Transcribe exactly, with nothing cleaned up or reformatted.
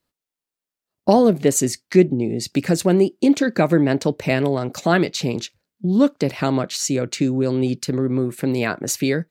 All of this is good news because when the Intergovernmental Panel on Climate Change looked at how much C O two we'll need to remove from the atmosphere,